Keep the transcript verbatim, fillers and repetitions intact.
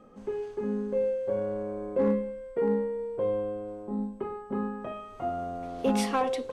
It's hard to